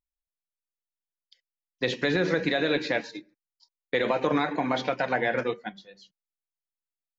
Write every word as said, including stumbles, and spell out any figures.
Després es retirà de l'exèrcit, però va tornar quan va esclatar la guerra del francès.